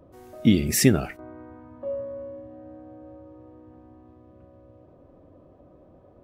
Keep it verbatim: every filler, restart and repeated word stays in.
e ensinar.